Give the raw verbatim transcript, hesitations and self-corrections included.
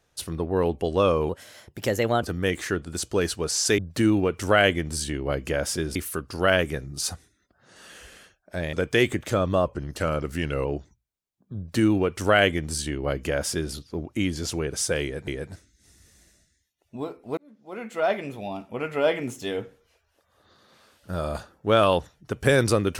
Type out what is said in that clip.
from the world below, because they want to make sure that this place was safe. Do what dragons do, I guess, is safe for dragons. And that they could come up and kind of, you know, do what dragons do, I guess, is the easiest way to say it. What what what do dragons want? What do dragons do? Uh, well, depends on the